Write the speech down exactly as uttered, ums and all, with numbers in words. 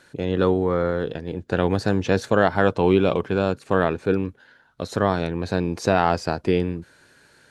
يعني لو يعني انت لو مثلا مش عايز تتفرج على حاجة طويلة او كده، تتفرج على فيلم اسرع، يعني مثلا ساعة ساعتين.